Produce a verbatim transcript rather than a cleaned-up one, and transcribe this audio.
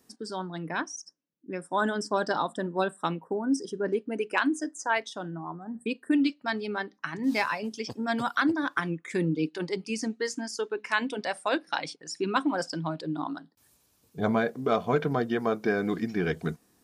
besonderen Gast. Wir freuen uns heute auf den Wolfram Kons. Ich überlege mir die ganze Zeit schon, Norman, wie kündigt man jemand an, der eigentlich immer nur andere ankündigt und in diesem Business so bekannt und erfolgreich ist? Wie machen wir das denn heute, Norman? Ja, mal, heute mal jemand, der nur indirekt mit